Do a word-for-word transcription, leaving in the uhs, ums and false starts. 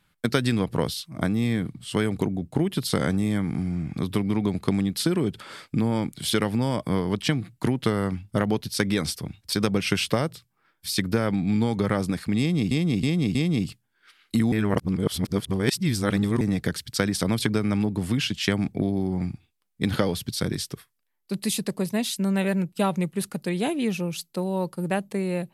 Это один вопрос. Они в своем кругу крутятся, они с друг другом коммуницируют, но все равно... Вот чем круто работать с агентством? Всегда большой штат, всегда много разных мнений, мнений, мнений, мнений. И у как специалиста, оно всегда намного выше, чем у in-house специалистов. Тут еще такой, знаешь, ну, наверное, явный плюс, который я вижу, что когда ты